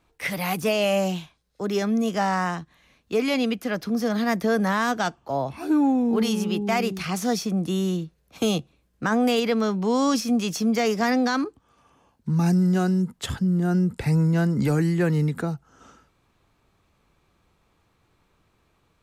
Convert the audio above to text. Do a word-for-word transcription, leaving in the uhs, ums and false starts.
그러제 우리 엄니가 열 년이 밑으로 동생을 하나 더 낳아갖고 아유. 우리 집이 딸이 다섯인디 막내 이름은 무엇인지 짐작이 가는감? 만년, 천년, 백년, 열년이니까